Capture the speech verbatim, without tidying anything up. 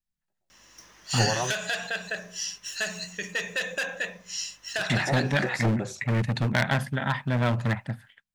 حوارات. تصدق كانت هتبقى أحلى أحلى لو تنحتفل.